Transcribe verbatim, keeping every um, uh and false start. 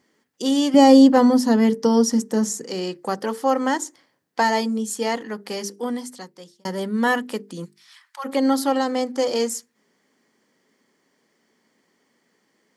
Y de ahí vamos a ver todas estas eh, cuatro formas para iniciar lo que es una estrategia de marketing, porque no solamente es